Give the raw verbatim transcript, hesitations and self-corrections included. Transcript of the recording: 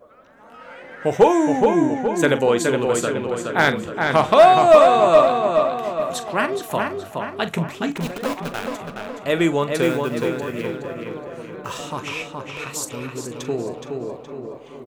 Ho ho ho! Said a voice, said a voice, said a voice, and ha ha! It's grandfather. I'd completely forgotten about him. Everyone turned and looked at him. A hush passed over the talk.